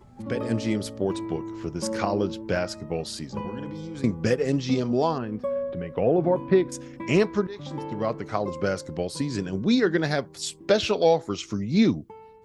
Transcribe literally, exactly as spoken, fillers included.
BetMGM Sportsbook for this college basketball season. We're going to be using BetMGM lines to make all of our picks and predictions throughout the college basketball season. And we are going to have special offers for you